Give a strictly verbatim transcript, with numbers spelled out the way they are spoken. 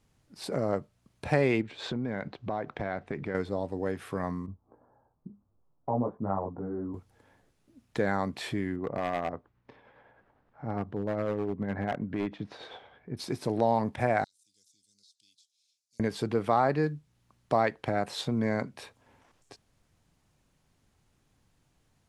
s- uh, paved cement bike path that goes all the way from almost Malibu down to uh, uh, below Manhattan Beach. It's it's it's a long path, and it's a divided bike path, cement.